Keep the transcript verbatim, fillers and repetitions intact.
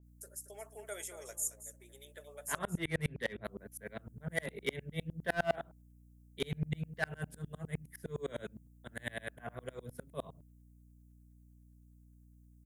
তোমার কোনটা বেশি ভালো লাগছে, মানে বিগিনিংটা ভালো লাগছে? আমার বিগিনিংটাই ভালো লাগছে, কারণ মানে এন্ডিংটা এন্ডিং টানার জন্য অনেক কিছু মানে তাড়াহুড়া হচ্ছে তো।